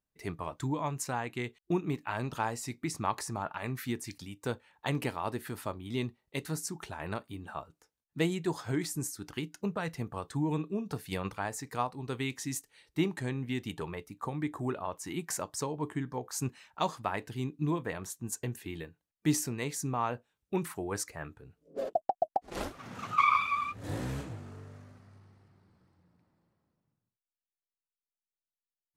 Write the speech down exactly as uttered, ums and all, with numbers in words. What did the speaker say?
Temperaturanzeige und mit einunddreißig bis maximal einundvierzig Liter ein gerade für Familien etwas zu kleiner Inhalt. Wer jedoch höchstens zu dritt und bei Temperaturen unter vierunddreißig Grad unterwegs ist, dem können wir die Dometic Combi-Cool A C X Absorberkühlboxen auch weiterhin nur wärmstens empfehlen. Bis zum nächsten Mal und frohes Campen!